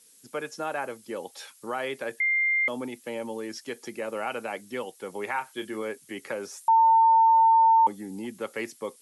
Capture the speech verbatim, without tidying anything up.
but it's not out of guilt, right? I think so many families get together out of that guilt of we have to do it because you need the Facebook